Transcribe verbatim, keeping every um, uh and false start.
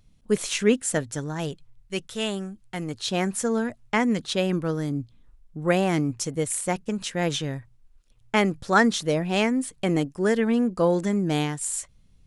With shrieks of delight, the king and the chancellor and the chamberlain ran to this second treasure and plunged their hands in the glittering golden mass.